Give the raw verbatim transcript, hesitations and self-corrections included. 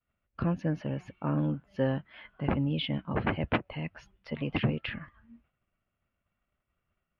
consensus on the definition of hypertext literature.